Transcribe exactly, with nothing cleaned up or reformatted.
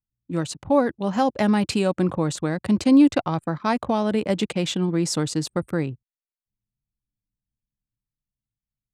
Your support will help M I T OpenCourseware continue to offer high-quality educational resources for free.